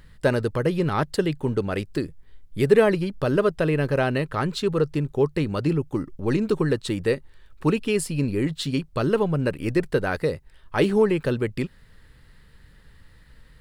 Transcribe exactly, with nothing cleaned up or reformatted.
தனது படையின் ஆற்றலைக் கொண்டு மறைத்து, எதிராளியை பல்லவத் தலைநகரான காஞ்சிபுரத்தின் கோட்டை மதிலுக்குள் ஒளிந்து கொள்ளச் செய்த புலிகேசியின் எழுச்சியைப் பல்லவ மன்னர் எதிர்த்ததாக ஐஹோளெ கல்வெட்டில்.